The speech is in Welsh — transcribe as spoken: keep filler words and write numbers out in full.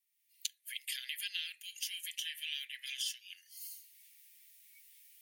Fi'n canu fy nad bob tro fi'n trefo lawr i weld Siôn.